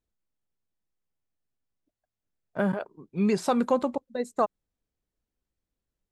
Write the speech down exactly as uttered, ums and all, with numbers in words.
Aham. Me- só me conta um pouco da história.